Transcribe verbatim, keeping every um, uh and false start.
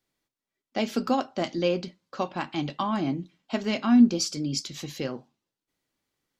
They forgot that lead, copper and iron have their own destinies to fulfill.